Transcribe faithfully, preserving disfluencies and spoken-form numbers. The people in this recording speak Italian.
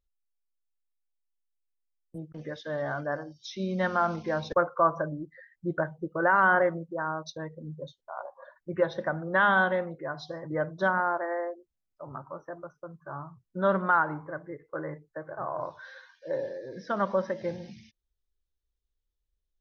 Mi piace andare al cinema, mi piace qualcosa di, di particolare, mi piace, che mi piace fare? Mi piace camminare, mi piace viaggiare, insomma, cose abbastanza normali, tra virgolette, però eh, sono cose che